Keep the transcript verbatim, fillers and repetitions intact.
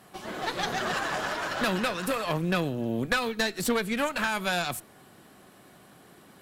No, no, oh, no, no. So if you don't have a... a